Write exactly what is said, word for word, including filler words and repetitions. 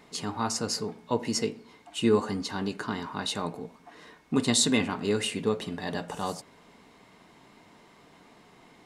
前花色素 O P C 具有很强的抗氧化效果。目前市面上也有许多品牌的葡萄籽。